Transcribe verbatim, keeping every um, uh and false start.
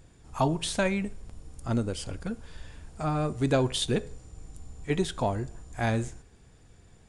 outside another circle uh, without slip, it is called as